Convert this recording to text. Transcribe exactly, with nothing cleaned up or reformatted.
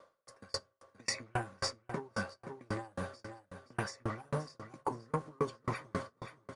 pecioladas, arrugas, arrugadas, lanceoladas y con lóbulos profundos.